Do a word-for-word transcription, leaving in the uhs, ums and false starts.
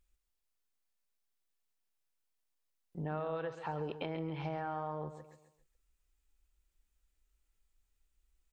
Notice how the inhales